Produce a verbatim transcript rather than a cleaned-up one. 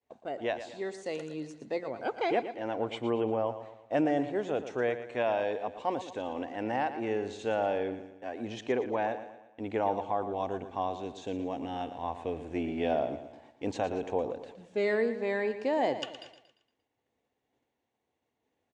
But yes. You're saying use the bigger one. Okay. Yep, and that works really well. And then here's a trick, uh, a pumice stone, and that is uh, uh, you just get it wet and you get all the hard water deposits and whatnot off of the uh, inside of the toilet. Very, very good.